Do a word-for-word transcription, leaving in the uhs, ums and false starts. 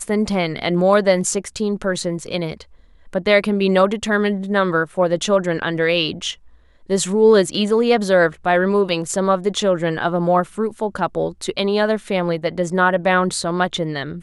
than ten and more than sixteen persons in it, but there can be no determined number for the children under age. This rule is easily observed by removing some of the children of a more fruitful couple to any other family that does not abound so much in them.